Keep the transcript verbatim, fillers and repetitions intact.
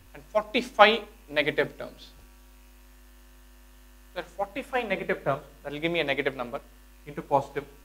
and forty-five negative terms. There are forty-five negative terms, that will give me a negative number into positive